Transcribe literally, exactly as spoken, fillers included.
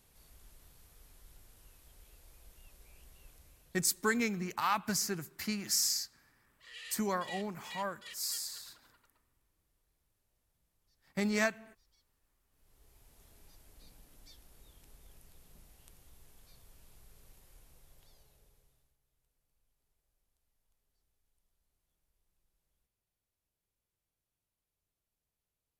It's bringing the opposite of peace to our own hearts. And yet,